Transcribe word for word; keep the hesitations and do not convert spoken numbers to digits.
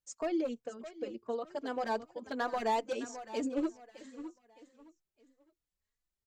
escolher. Então, escolher, tipo, ele coloca escolher, namorado contra namorada e é isso mesmo.